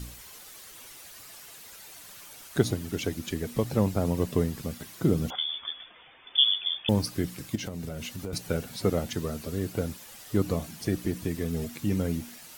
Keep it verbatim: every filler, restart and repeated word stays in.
Köszönjük a segítséget Patreon támogatóinknak, különösen Conscript, Kis András, Dester, Szörácsi Bálta Réten, Joda, cé pé té Genyó, Kínai,